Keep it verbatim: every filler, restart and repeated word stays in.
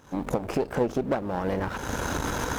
ผมเคยคิดแบบหมอเลยนะครับ